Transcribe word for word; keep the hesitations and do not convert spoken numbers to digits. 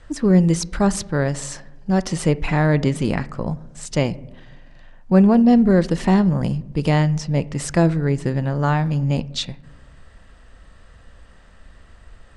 As we're in this prosperous, not to say paradisiacal, state, when one member of the family began to make discoveries of an alarming nature,